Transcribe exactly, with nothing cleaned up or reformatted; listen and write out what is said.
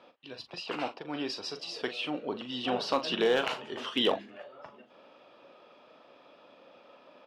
Il a spécialement témoigné sa satisfaction aux divisions Saint-Hilaire et Friant.